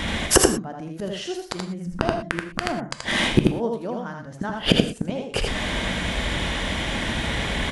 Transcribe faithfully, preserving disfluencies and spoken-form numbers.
Somebody will shoot in his bed be burned. If old Johann does not make